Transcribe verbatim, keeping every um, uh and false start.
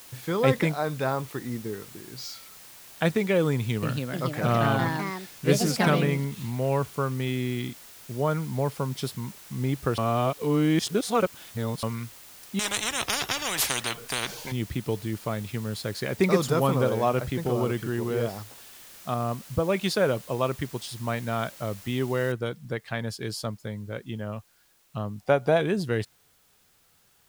I feel like I think, I'm down for either of these. I think I lean humor. humor. Okay. Um, um, this, this is coming. coming more from me. One more from just me personally. Uh, you know, um, you know, you know, I've always heard that, that you people do find humor sexy. I think oh, it's definitely. one that a lot of people would agree people, with. Yeah. Um, but like you said, a, a lot of people just might not uh, be aware that that kindness is something that you know um, that that is very.